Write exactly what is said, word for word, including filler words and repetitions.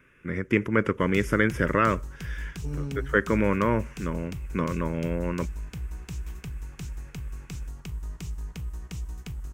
En ese tiempo me tocó a mí estar encerrado. Entonces mm. fue como, no, no, no, no, no.